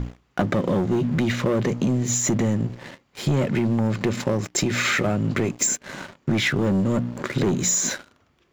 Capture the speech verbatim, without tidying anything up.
About a week before the incident, he had removed the faulty front brakes, which were not replaced.